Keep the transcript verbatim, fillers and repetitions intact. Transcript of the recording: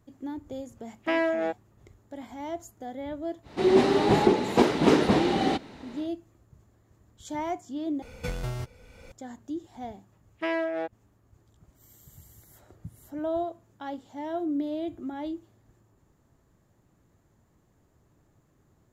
इतना तेज बहता है। Perhaps the river, ये शायद ये न चाहती है। Flo, I have made my